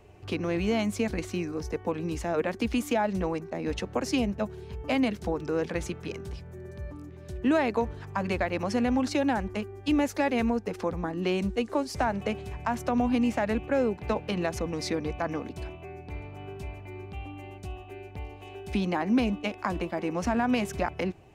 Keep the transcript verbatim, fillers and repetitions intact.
que no evidencie residuos de polinizador artificial noventa y ocho por ciento en el fondo del recipiente. Luego agregaremos el emulsionante y mezclaremos de forma lenta y constante hasta homogenizar el producto en la solución etanólica. Finalmente agregaremos a la mezcla el